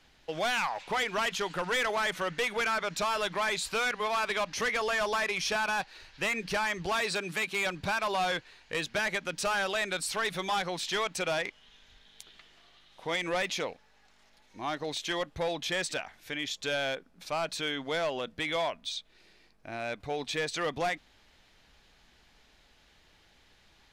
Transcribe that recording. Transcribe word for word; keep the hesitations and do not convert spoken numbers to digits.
Wow, Queen Rachel careered away for a big win over Tyler Grace. Third, we've either got Trigger Leo, Lady Shutter, then came Blazin' Vicky, and Panelo is back at the tail end. It's three for Michael Stewart today. Queen Rachel, Michael Stewart, Paul Chester finished uh, far too well at big odds. Uh, Paul Chester, a black